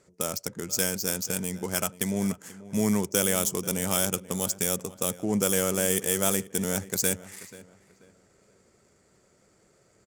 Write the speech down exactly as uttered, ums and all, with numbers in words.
tästä kyllä se, se, se niin kuin herätti mun, mun uteliaisuuteni ihan ehdottomasti ja tota, kuuntelijoille ei, ei välittynyt ehkä se